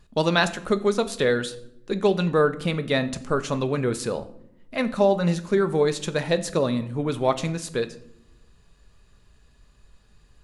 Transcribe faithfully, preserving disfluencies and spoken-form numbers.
While the master cook was upstairs, the golden bird came again to perch on the windowsill, and called in his clear voice to the head scullion who was watching the spit,